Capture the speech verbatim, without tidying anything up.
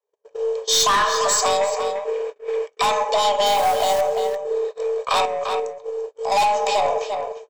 Shah Hussain, M P V O N, and Lemkin.